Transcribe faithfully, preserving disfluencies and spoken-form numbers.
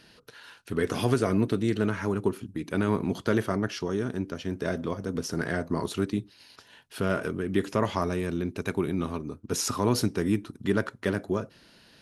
فبقيت احافظ على النقطه دي، اللي انا احاول اكل في البيت. انا مختلف عنك شويه انت عشان انت قاعد لوحدك، بس انا قاعد مع اسرتي، فبيقترحوا عليا اللي انت تاكل ايه النهارده. بس خلاص انت جيت جالك جالك وقت